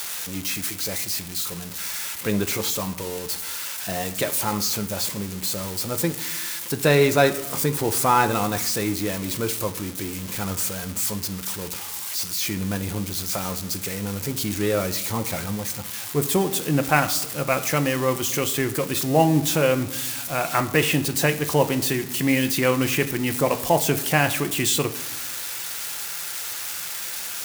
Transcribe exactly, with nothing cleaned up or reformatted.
New chief executive who's come in, bring the trust on board, uh, get fans to invest money themselves. And I think the days, like, I think we'll find in our next A G M, he's most probably been kind of um, fronting the club to the tune of many hundreds of thousands again, and I think he's realised he can't carry on like that. We've talked in the past about Tranmere Rovers Trust, who've got this long-term uh, ambition to take the club into community ownership, and you've got a pot of cash which is sort of